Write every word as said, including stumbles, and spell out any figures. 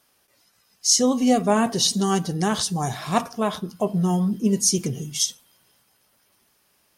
Sylvia waard de sneintenachts mei hartklachten opnommen yn it sikehús.